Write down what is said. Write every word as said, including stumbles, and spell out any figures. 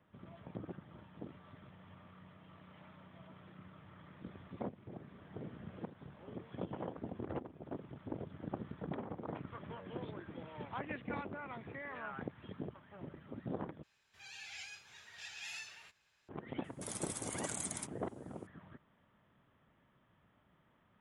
I just got that on camera.